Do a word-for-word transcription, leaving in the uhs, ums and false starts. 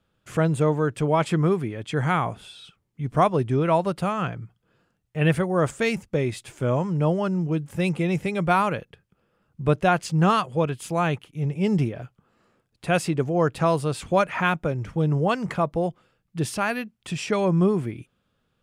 friends over to watch a movie at your house. You probably do it all the time. And if it were a faith-based film, no one would think anything about it. But that's not what it's like in India. Tessie DeVore tells us what happened when one couple decided to show a movie.